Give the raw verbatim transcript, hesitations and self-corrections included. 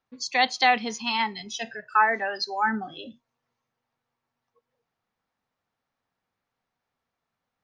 stretched out his hand and shook Ricardo's warmly.